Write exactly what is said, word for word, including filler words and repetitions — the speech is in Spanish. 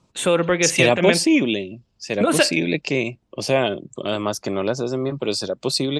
sobre porque ¿Será ciertamente... posible? ¿Será no sé, posible que, o sea, además que no las hacen bien, pero será posible